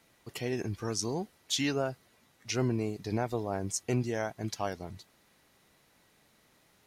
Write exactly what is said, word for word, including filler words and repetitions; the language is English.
Located in Brazil, Chile, Germany, the Netherlands, India and Thailand.